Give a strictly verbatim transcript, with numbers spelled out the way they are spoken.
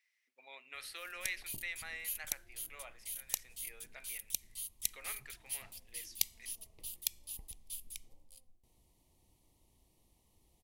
Como no solo es un tema de narrativas globales, sino en el sentido de también económicos, como les... les